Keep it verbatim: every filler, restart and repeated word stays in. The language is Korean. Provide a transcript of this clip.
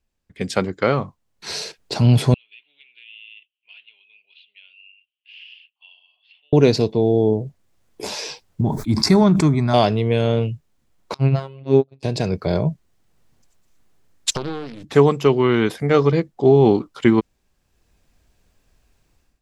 괜찮을까요? 장소는 외국인들이 많이 오는 곳이면 서울에서도 뭐 이태원 쪽이나 아니면 강남도 괜찮지 않을까요? 저는 이태원 쪽을 생각을 했고, 그리고